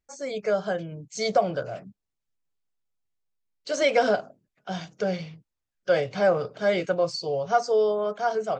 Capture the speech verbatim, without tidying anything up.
是一个很激动的人，就是一个很，哎，对，对，他有他也这么说，他说他很少